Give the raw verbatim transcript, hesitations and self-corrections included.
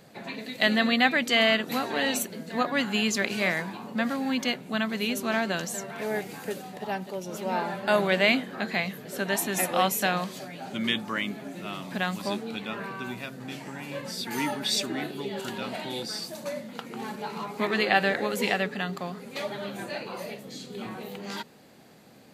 And then we never did, what was, what were these right here? Remember when we did went over these? What are those? They were peduncles as well. Oh, were they? Okay. So this is also... The midbrain. Um, peduncle. Was it peduncle? Did we have midbrain? Cerebral, cerebral peduncles. What were the other, what was the other peduncle?